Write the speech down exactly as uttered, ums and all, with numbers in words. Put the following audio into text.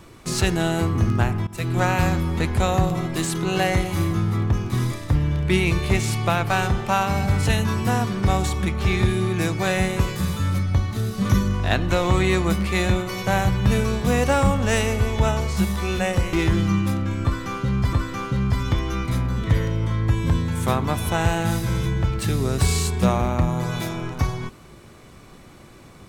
Cinematographical display, being kissed by vampires in the most peculiar way. And though you were killed, I knew it only was a play. You, from a fan to a star.